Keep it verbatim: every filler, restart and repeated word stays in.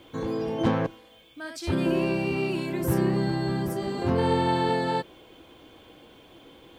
街にいるスズメ